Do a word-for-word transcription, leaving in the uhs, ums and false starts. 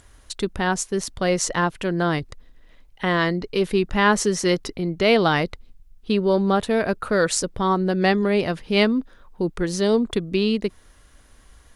to pass this place after night, and if he passes it in daylight, he will mutter a curse upon the memory of him who presumed to be the